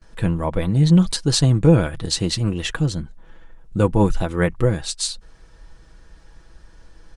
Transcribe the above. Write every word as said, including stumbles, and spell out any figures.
Coon robin is not the same bird as his English cousin, though both have red breasts.